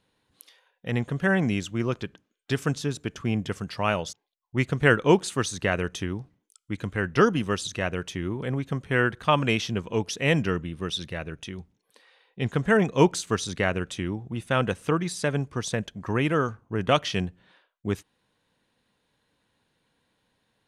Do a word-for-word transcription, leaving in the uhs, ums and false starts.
And in comparing these, we looked at differences between different trials. We compared Oakes versus Gather two, we compared Derby versus Gather two, and we compared combination of Oakes and Derby versus Gather two. In comparing Oakes versus Gather two, we found a thirty-seven percent greater reduction with